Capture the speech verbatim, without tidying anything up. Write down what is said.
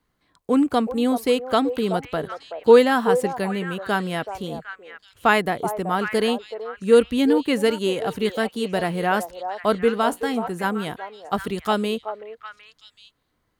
ان کمپنیوں سے کم قیمت پر کوئلہ حاصل کرنے میں کامیاب تھیں فائدہ استعمال کریں یورپینوں کے ذریعے افریقہ کی براہ راست اور بالواسطہ انتظامیہ افریقہ میں